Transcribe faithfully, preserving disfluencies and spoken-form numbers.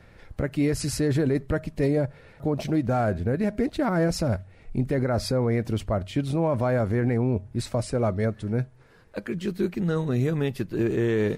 para que esse seja eleito, para que tenha continuidade, né? De repente há essa integração entre os partidos, não vai haver nenhum esfacelamento, né? Acredito eu que não, realmente é,